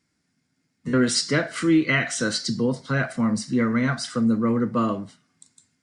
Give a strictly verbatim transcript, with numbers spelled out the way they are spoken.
There is step-free access to both platforms via ramps from the road above.